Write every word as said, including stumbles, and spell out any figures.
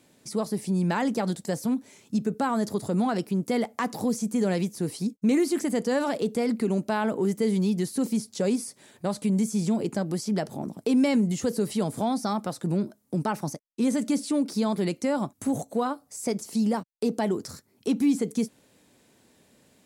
L'histoire se finit mal, car de toute façon, il peut pas en être autrement avec une telle atrocité dans la vie de Sophie. Mais le succès de cette œuvre est tel que l'on parle aux États-Unis de Sophie's Choice lorsqu'une décision est impossible à prendre. Et même du choix de Sophie en France, hein, parce que bon, on parle français. Il y a cette question qui hante le lecteur, pourquoi cette fille-là et pas l'autre ? Et puis cette question...